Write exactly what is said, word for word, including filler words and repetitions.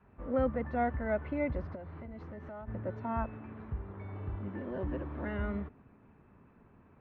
A little bit darker up here just to finish this off at the top. Maybe a little bit of brown.